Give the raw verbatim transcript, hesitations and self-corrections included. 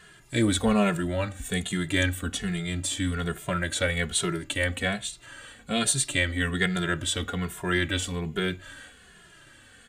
Hey, what's going on, everyone? Thank you again for tuning into another fun and exciting episode of the Camcast. Uh, this is Cam here. We got another episode coming for you just a little bit.